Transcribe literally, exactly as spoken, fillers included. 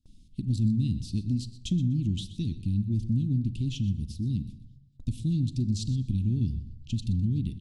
It was immense, at least two meters thick, and with no indication of its length. The flames didn't stop it at all, just annoyed it.